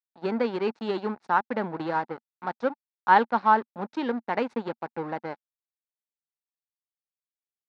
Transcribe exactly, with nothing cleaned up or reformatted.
எந்த இறைச்சியையும் சாப்பிட முடியாது மற்றும் ஆல்கஹால் முற்றிலும் தடை செய்யப்பட்டுள்ளது.